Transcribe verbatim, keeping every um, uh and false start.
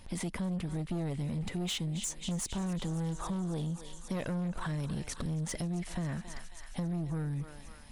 as they come to revere their intuitions, inspired to live wholly their own piety explains every fact, every word,